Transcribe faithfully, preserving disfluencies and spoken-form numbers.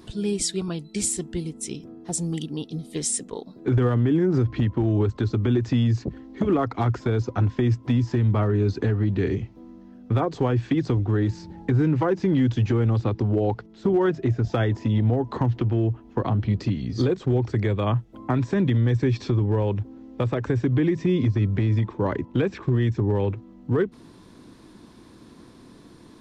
place where my disability has made me invisible. There are millions of people with disabilities who lack access and face these same barriers every day. That's why Feet of Grace is inviting you to join us at the walk towards a society more comfortable for amputees. Let's walk together and send a message to the world that accessibility is a basic right. Let's create a world where